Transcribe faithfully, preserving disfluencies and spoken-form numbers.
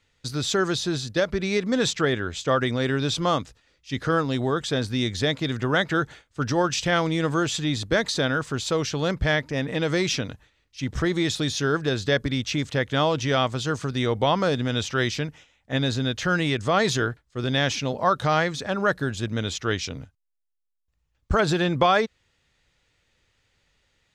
is the service's deputy administrator starting later this month. She currently works as the executive director for Georgetown University's Beck Center for Social Impact and Innovation. She previously served as deputy chief technology officer for the Obama administration and as an attorney advisor for the National Archives and Records Administration. President Biden